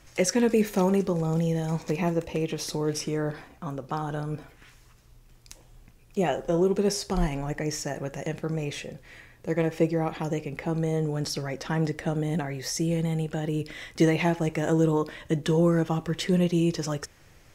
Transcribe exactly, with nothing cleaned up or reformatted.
It's going to be phony baloney though. We have the Page of Swords here on the bottom. Yeah, a little bit of spying, like I said, with that information. They're going to figure out how they can come in. When's the right time to come in? Are you seeing anybody? Do they have like a, a little a door of opportunity to like